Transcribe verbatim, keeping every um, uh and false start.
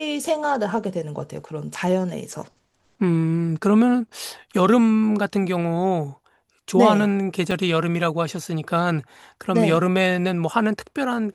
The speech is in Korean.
생활을 하게 되는 것 같아요. 그런 자연에서. 음, 그러면 여름 같은 경우 네, 좋아하는 계절이 여름이라고 하셨으니까 그럼 네. 여름에는 뭐 하는 특별한